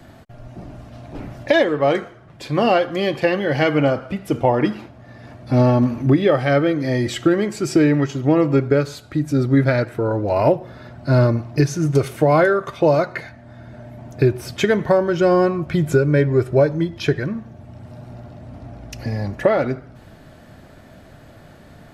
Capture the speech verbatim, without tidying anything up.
Hey everybody, tonight me and Tammy are having a pizza party. Um, we are having a Screaming Sicilian, which is one of the best pizzas we've had for a while. Um, this is the Friar Cluck. It's chicken parmesan pizza made with white meat chicken. And try it.